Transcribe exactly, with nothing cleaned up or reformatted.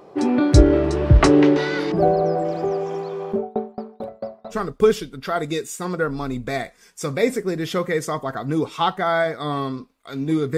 Trying to push it to try to get some of their money back. So basically, to showcase off like a new Hawkeye, um, a new event.